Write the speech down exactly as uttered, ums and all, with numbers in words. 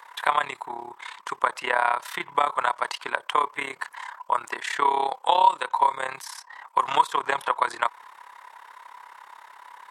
kama ni kutupatia feedback on a particular topic on the show, all the comments or most of them tutakuwa zina